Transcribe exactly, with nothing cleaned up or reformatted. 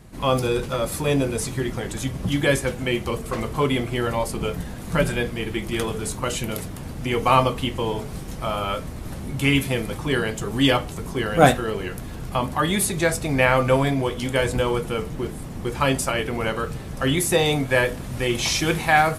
On the uh, Flynn and the security clearances, you, you guys have made, both from the podium here and also the president made a big deal of this question of the Obama people uh, gave him the clearance or re-upped the clearance right. earlier. Um, are you suggesting now, knowing what you guys know with the with with hindsight and whatever, are you saying that they should have